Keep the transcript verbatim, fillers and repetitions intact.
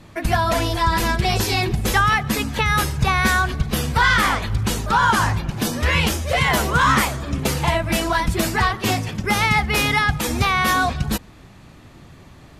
We're going on a mission. Start the countdown. Five, four, three, two, one. Everyone to rocket. Rev it up now.